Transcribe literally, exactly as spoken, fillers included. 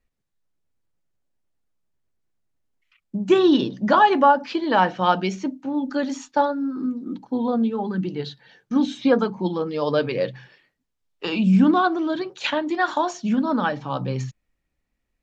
Değil. Galiba Kiril alfabesi Bulgaristan kullanıyor olabilir. Rusya da kullanıyor olabilir. Ee, Yunanlıların kendine has Yunan alfabesi.